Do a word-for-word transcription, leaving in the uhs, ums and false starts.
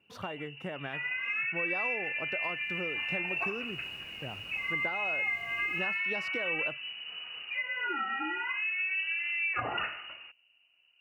trække, kan jeg mærke. Hvor jeg jo, og, og du ved, kalde mig kedelig. Ja. Men der jeg, jeg skal jo